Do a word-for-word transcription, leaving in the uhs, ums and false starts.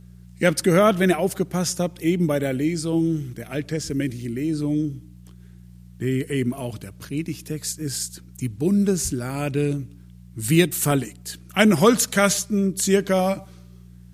Ihr habt es gehört, wenn ihr aufgepasst habt, eben bei der Lesung, der alttestamentlichen Lesung, die eben auch der Predigtext ist, die Bundeslade wird verlegt. Ein Holzkasten, circa